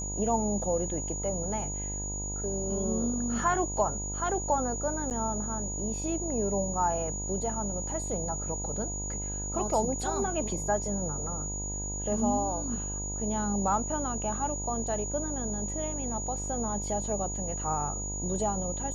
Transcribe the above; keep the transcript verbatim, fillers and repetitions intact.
이런 거리도 있기 때문에 그 음. 하루권, 하루권을 끊으면 한 이십 유로인가에 무제한으로 탈 수 있나 그렇거든? 그, 그렇게 아, 엄청나게 어. 비싸지는 않아. 그래서 음. 그냥 마음 편하게 하루권짜리 끊으면은 트램이나 버스나 지하철 같은 게 다 무제한으로 탈